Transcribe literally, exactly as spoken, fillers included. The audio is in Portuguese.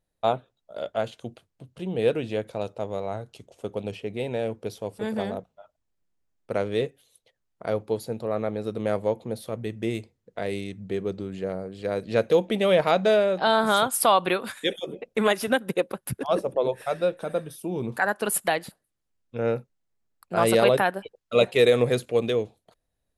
Ah, a acho que o o primeiro dia que ela estava lá, que foi quando eu cheguei, né, o pessoal foi pra Uhum. lá pra ver, aí o povo sentou lá na mesa da minha avó, começou a beber, aí bêbado já já já tem opinião errada só Aham, sóbrio. bêbado. Imagina bêbado. Nossa, falou cada cada absurdo. Cada atrocidade. É. Aí Nossa, ela coitada. ela querendo respondeu.